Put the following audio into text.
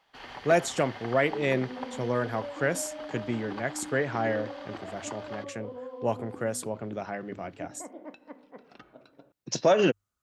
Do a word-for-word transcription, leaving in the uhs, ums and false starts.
Let's jump right in to learn how Chris could be your next great hire and professional connection. Welcome, Chris. Welcome to the Hire Me podcast. It's a pleasure.